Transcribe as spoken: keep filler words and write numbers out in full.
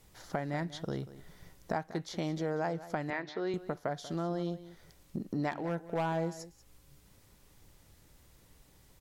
financially. That could change your life financially, professionally, network-wise.